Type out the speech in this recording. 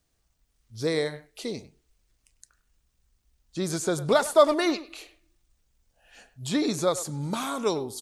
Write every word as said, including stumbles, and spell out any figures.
their king. Jesus says, blessed are the meek. Jesus models